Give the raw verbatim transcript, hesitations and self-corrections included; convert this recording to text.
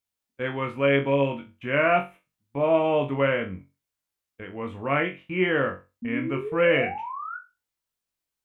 It was labeled Jeff Baldwin. It was right here in the fridge.